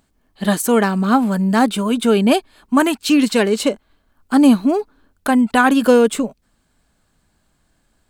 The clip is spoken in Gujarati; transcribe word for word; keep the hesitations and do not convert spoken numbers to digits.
રસોડામાં વંદા જોઈ જોઈને મને ચીડ ચડે છે અને હું કંટાળી ગયો છું.